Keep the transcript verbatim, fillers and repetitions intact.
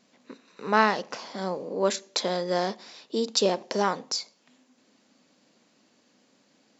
Mike watched the Ikea plant.